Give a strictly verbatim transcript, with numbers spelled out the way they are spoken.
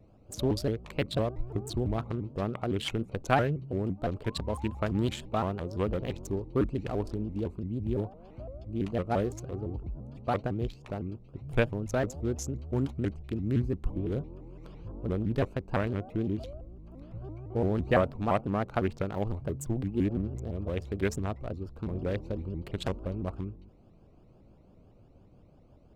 Soße, Ketchup dazu machen, dann alles schön verteilen und beim Ketchup auf jeden Fall nicht sparen, also soll dann echt so rötlich aussehen wie auf dem Video, wie der Reis, also weiter nicht, dann mit Pfeffer und Salz würzen und mit Gemüsebrühe und dann wieder verteilen natürlich. Und ja, Tomatenmark habe ich dann auch noch dazu gegeben, äh, weil ich es vergessen habe, also das kann man gleichzeitig mit dem Ketchup dann machen.